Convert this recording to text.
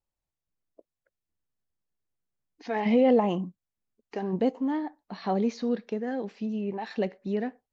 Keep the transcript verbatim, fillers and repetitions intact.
فهي العين. كان بيتنا حواليه سور كده وفي نخلة كبيرة.